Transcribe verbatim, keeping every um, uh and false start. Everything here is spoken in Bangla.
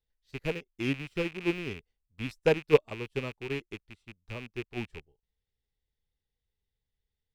সেখানে এই বিষয়গুলো নিয়ে বিস্তারিত আলোচনা করে একটি সিদ্ধান্তে পৌঁছব।